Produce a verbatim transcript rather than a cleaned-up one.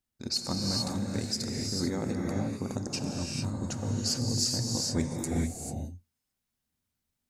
It is fundamentally based on the periodic production of natural resource cycle free form.